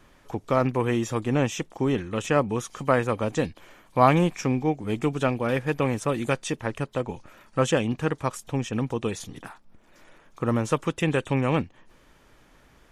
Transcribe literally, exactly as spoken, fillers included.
국가안보회의 서기는 십구일 러시아 모스크바에서 가진 왕이 중국 외교부 장과의 회동에서 이같이 밝혔다고 러시아 인테르팍스 통신은 보도했습니다. 그러면서 푸틴 대통령은